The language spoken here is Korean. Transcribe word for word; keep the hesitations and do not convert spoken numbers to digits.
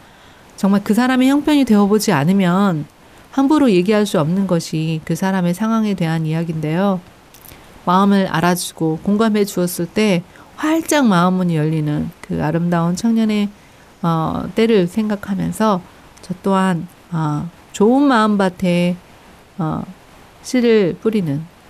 정말 그 사람의 형편이 되어보지 않으면 함부로 얘기할 수 없는 것이 그 사람의 상황에 대한 이야기인데요. 마음을 알아주고 공감해 주었을 때 활짝 마음문이 열리는 그 아름다운 청년의 어, 때를 생각하면서 저 또한 어, 좋은 마음밭에 어, 씨를 뿌리는